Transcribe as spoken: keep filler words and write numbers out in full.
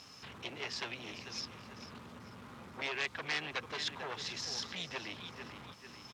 in S O Es. We recommend that this course is speedily